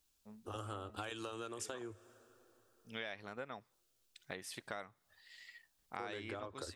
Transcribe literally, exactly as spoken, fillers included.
Aham. A Irlanda não saiu. É, a Irlanda não. Aí eles ficaram. Pô, Aí não legal, cara.